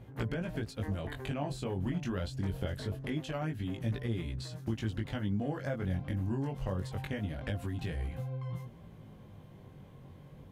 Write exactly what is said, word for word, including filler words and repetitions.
The benefits of milk can also redress the effects of H I V and AIDS, which is becoming more evident in rural parts of Kenya every day.